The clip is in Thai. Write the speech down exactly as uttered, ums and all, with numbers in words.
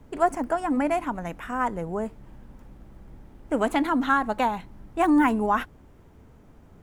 คิดว่าฉันก็ยังไม่ได้ทำอะไรพลาดเลยเว้ยหรือว่าฉันทำพลาดวะแกยังไงวะ